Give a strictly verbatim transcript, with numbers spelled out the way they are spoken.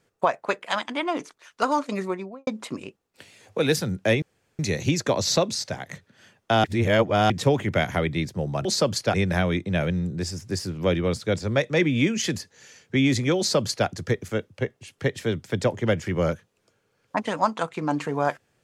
quite quick. I mean, I don't know. It's, the whole thing is really weird to me. Well, listen, India, he's got a Substack. Uh, yeah, uh, talking about how he needs more money. Substack in how he, you know, and this is this is where he wants to go to. So may, maybe you should be using your Substack to pitch for pitch, pitch for, for documentary work. I don't want documentary work.